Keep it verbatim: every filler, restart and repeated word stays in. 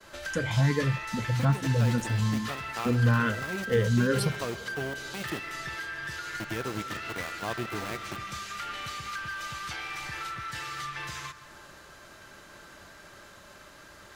أكتر حاجة بحبها في المدرسة كنا المدرسة